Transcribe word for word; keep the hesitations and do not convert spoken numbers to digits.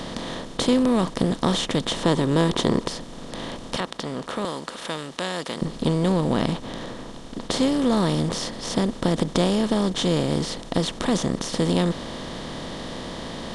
two Moroccan ostrich feather merchants, Captain Krog from Bergen in Norway, two lions sent by the Dey of Algiers as presents to the Emperor.